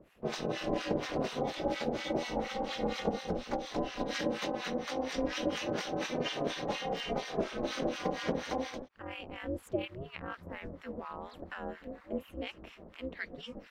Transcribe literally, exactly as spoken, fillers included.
I am standing outside the walls of Iznik in Turkey,